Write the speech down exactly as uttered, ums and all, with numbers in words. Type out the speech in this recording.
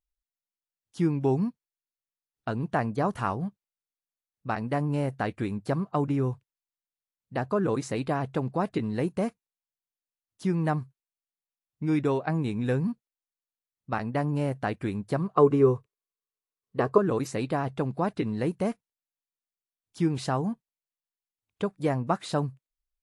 Chương bốn. Ẩn tàng giáo thảo. Bạn đang nghe tại truyện chấm audio. Đã có lỗi xảy ra trong quá trình lấy test. Chương năm. Người đồ ăn nghiện lớn. Bạn đang nghe tại truyện chấm audio. Đã có lỗi xảy ra trong quá trình lấy test. Chương sáu. Tróc giang bắt sông.